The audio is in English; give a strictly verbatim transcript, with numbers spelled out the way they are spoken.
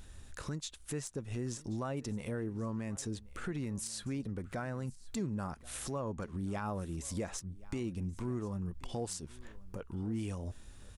clenched fist of his, light and airy romances, pretty and sweet and beguiling, do not flow, but realities, yes, big and brutal and repulsive, but real.